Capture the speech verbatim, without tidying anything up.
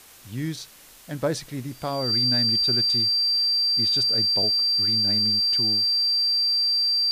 use. And basically the Power Rename utility is just a bulk renaming tool